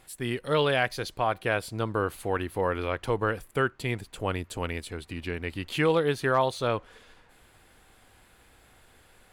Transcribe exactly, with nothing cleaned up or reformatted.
It's the Early Access Podcast number forty-four. It is October thirteenth, twenty twenty. It's your host, D J Nikki. Kuehler is here also.